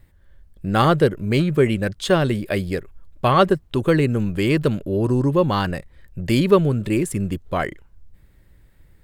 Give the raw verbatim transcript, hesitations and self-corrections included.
நாதர் மெய்வழி நற்சாலை ஐயர் பாதத் துகளெனும் வேதம் ஓருருவமான தெய்வமொன்றே சிந்திப்பாள்